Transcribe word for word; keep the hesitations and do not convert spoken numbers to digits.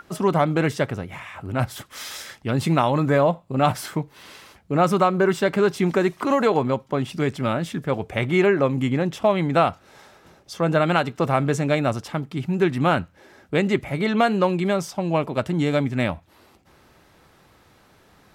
은하수로 담배를 시작해서 야 은하수 연식 나오는데요. 은하수 은하수 담배로 시작해서 지금까지 끊으려고 몇 번 시도했지만 실패하고 백 일을 넘기기는 처음입니다. 술 한잔하면 아직도 담배 생각이 나서 참기 힘들지만 왠지 백 일만 넘기면 성공할 것 같은 예감이 드네요.